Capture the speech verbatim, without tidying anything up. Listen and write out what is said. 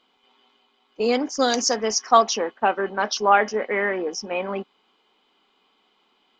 The influence of this culture covered much larger areas, mainly